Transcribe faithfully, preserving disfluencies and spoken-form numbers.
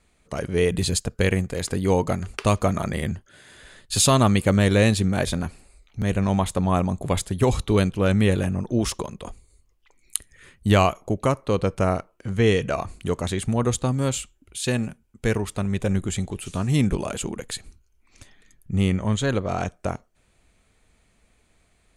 tai veedisestä perinteistä joogan takana, niin se sana, mikä meille ensimmäisenä meidän omasta maailmankuvasta johtuen tulee mieleen, on uskonto. Ja kun katsoo tätä Vedaa, joka siis muodostaa myös sen perustan, mitä nykyisin kutsutaan hindulaisuudeksi, niin on selvää, että